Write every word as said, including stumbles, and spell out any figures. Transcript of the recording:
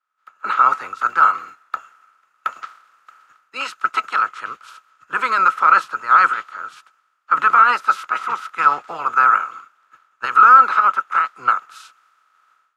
and how things are done. These particular chimps, living in the forest of the Ivory Coast, have devised a special skill all of their own. They've learned how to crack nuts.